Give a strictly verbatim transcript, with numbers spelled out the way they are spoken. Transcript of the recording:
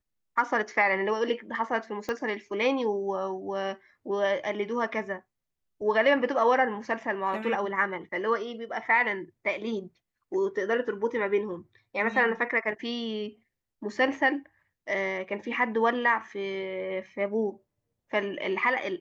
حصلت فعلا، اللي هو يقول لك ده حصلت في المسلسل الفلاني و... و... وقلدوها كذا، وغالبا بتبقى ورا المسلسل على طول او تمام. العمل، فاللي هو ايه بيبقى فعلا تقليد، وتقدري تربطي ما بينهم. يعني مثلا انا تمام. فاكره كان في مسلسل، آه، كان في حد ولع في في ابوه، فالحلقه